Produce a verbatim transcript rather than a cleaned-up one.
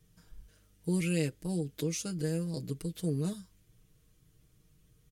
Hun repet alt hos seg det hun hadde på tunga.